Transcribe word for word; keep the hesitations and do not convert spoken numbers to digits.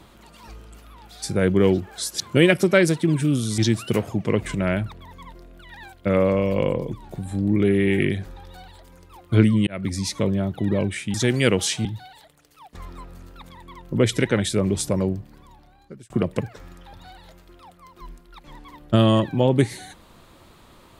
Si tady budou... No jinak to tady zatím můžu zřídit trochu, proč ne? Uh, kvůli hlíně, abych získal nějakou další. Zřejmě rozší. To bude čtyřka, než se tam dostanou. To je trošku na prd. Uh, mohl bych